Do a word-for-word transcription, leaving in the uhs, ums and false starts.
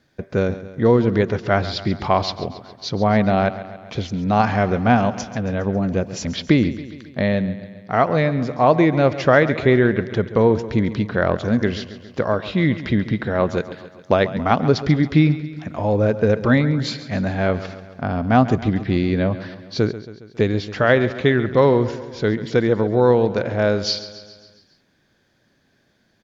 At the, you always want to be at the fastest speed possible. So why not just not have them out and then everyone's at the same speed? And Outlands, oddly enough, try to cater to, to both PvP crowds. I think there's there are huge PvP crowds that like mountless PvP and all that that brings, and they have uh, mounted PvP, you know. So they just try to cater to both. So instead you have a world that has